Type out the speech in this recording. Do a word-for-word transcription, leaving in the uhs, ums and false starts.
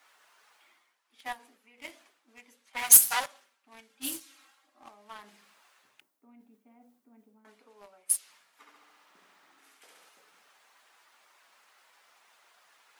Ich habe width width has about twenty-one twenty has twenty-one through hours.